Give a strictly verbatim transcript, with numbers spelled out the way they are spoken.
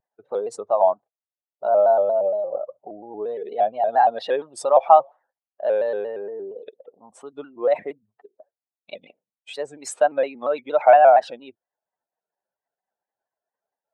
كويسة طبعًا. آآ ويعني أنا أنا شايف بصراحة آآ المفروض الواحد يعني مش لازم يستنى إن هو ييجي له حالة عشان ي